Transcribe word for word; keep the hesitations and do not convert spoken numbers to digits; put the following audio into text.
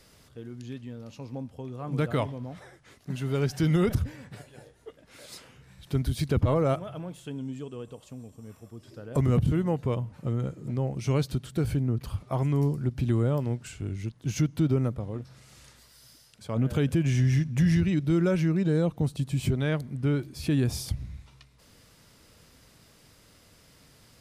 serait l'objet d'un changement de programme. D'accord. Au moment. Donc je vais rester neutre. Je donne tout de suite la parole à... À moins, à moins que ce soit une mesure de rétorsion contre mes propos tout à l'heure. Oh mais absolument pas. Euh, non, je reste tout à fait neutre. Arnaud Le Piloer, donc je, je, je te donne la parole. Sur la neutralité euh... du, du jury, de la jury d'ailleurs constitutionnelle de C I S.